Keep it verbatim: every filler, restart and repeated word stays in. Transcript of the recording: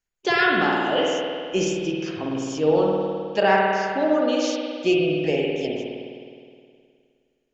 Damals ist die Kommission drakonisch gegen Belgien